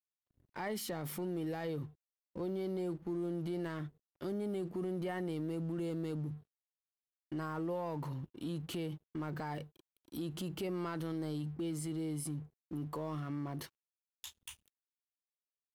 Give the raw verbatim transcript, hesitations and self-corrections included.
Aisha Funmilayo, onye na-ekwuru ndị a na-emegburu emegbu na-alụ ọgụ ike maka ikike mmadụ na ikpe ziri ezi nke ọha mmadụ.